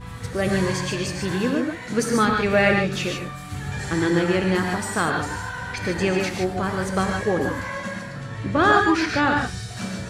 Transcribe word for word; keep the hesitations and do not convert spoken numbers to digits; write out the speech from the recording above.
Склонилась через перила, высматривая Аличию. Она, наверное, опасалась, что девочка упала с балкона. «Бабушка!»